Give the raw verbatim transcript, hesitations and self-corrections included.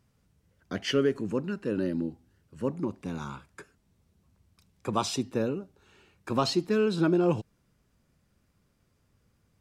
A člověku vodnatelnému vodnotelák. Kvasitel. Kvasitel znamenal